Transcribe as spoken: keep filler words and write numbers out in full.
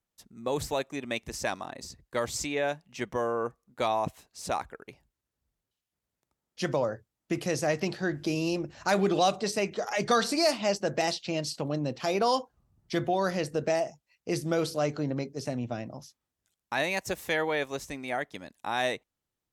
most likely to make the semis? Garcia, Jabeur, Goff, Sakari. Jabeur, because I think her game, I would love to say Garcia has the best chance to win the title. Jabeur has the bet is most likely to make the semifinals. I think that's a fair way of listing the argument. I